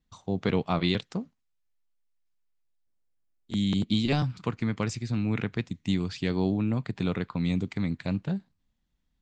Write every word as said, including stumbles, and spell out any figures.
ojo, pero abierto. Y, y ya, porque me parece que son muy repetitivos. Y hago uno que te lo recomiendo, que me encanta,